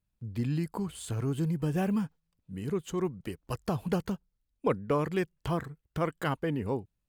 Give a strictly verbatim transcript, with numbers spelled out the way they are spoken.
दिल्लीको सरोजनी बजारमा मेरो छोरो बेपत्ता हुँदा त म डरले थरथर कापेँ नि हौ।